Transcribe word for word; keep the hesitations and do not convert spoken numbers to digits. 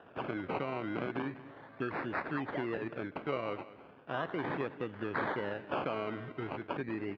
to Sean Moody. This is three two eight and twelve. Authorship of this uh, psalm is attributed